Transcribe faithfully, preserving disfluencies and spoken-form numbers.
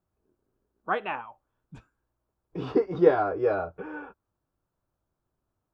right now. yeah, yeah.